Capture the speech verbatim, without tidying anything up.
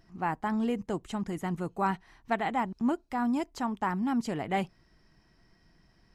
và tăng liên tục trong thời gian vừa qua và đã đạt mức cao nhất trong tám năm trở lại đây.